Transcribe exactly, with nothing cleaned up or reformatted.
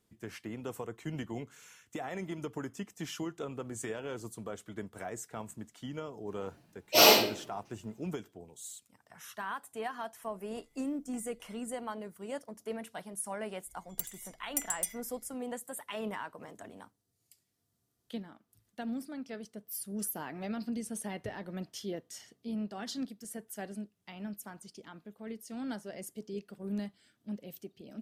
stehen da vor der Kündigung. Die einen geben der Politik die Schuld an der Misere, also zum Beispiel dem Preiskampf mit China oder der Kündigung des staatlichen Umweltbonus. Ja, der Staat, der hat V W in diese Krise manövriert und dementsprechend soll er jetzt auch unterstützend eingreifen. So zumindest das eine Argument, Alina. Genau. Da muss man, glaube ich, dazu sagen, wenn man von dieser Seite argumentiert. In Deutschland gibt es seit zweitausendeinundzwanzig die Ampelkoalition, also S P D, Grüne und F D P. Und